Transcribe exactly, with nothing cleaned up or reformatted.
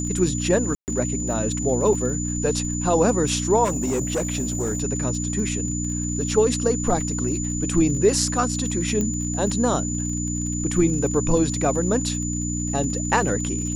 It was generally recognized, moreover, that however strong the objections were to the Constitution, the choice lay practically between this Constitution and none, between the proposed government and anarchy.